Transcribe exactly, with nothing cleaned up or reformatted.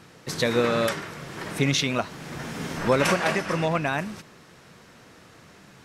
Secara finishing lah. Walaupun ada permohonan